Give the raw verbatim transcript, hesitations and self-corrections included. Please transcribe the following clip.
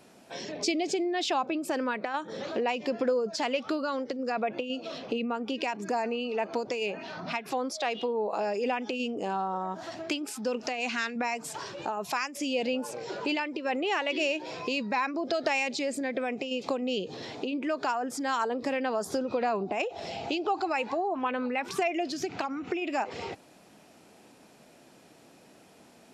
చిన్న చిన్న షాపింగ్స్ అనమాట. లైక్ ఇప్పుడు చలి ఎక్కువగా ఉంటుంది కాబట్టి ఈ మంకీ క్యాప్స్ కానీ లేకపోతే హెడ్ ఫోన్స్ టైపు ఇలాంటి థింగ్స్ దొరుకుతాయి. Hand bags, fancy ear rings ఇలాంటివన్నీ. అలాగే ఈ బ్యాంబూతో తయారు చేసినటువంటి కొన్ని ఇంట్లో కావాల్సిన అలంకరణ వస్తువులు కూడా ఉంటాయి. ఇంకొక వైపు మనం లెఫ్ట్ సైడ్లో చూసి కంప్లీట్గా